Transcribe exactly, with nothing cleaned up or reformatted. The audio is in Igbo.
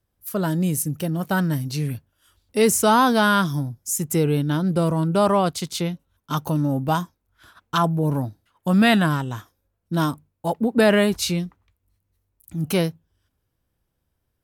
Fulanis nke Northern Nigeria. Eso agha ahụ sitere na ndọrọ ndọrọ ọchịchị, akụnụba, agbụrụ, omenala na okpukperechi nke